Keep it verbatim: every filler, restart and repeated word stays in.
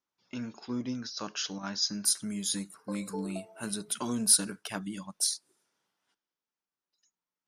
Including such licensed music legally has its own set of caveats.